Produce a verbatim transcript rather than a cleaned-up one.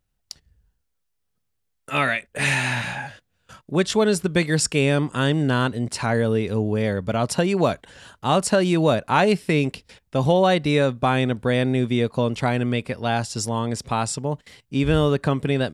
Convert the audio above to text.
All right. Which one is the bigger scam? I'm not entirely aware, but I'll tell you what. I'll tell you what. I think the whole idea of buying a brand new vehicle and trying to make it last as long as possible, even though the company that